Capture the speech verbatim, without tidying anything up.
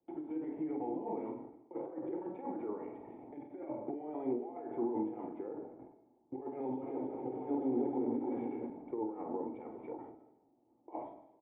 specific heat of aluminum, but for a different temperature range. Instead of boiling water to room temperature, we're going to look at boiling liquid nitrogen to around room temperature.